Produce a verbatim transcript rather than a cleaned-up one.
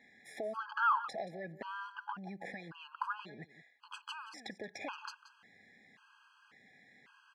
falling out over a ban on Ukrainian grain, introduced to protect